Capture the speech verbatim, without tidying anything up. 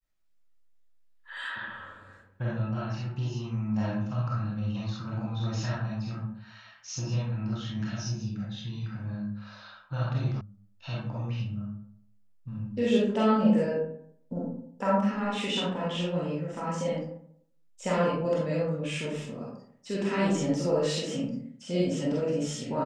可能吧，就毕竟男方可能每天除了工作，下班就时间可能都属于他自己的，所以可能会让对方太不公平了。嗯就是当你的，嗯，当他去上班之后，你会发现家里过得没有那么舒服了。就他以前做的事情，其实以前都已经习惯